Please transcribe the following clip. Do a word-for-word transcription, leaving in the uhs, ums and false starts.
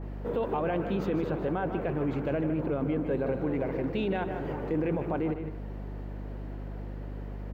Habrán quince mesas temáticas, nos visitará el ministro de Ambiente de la República Argentina, tendremos paneles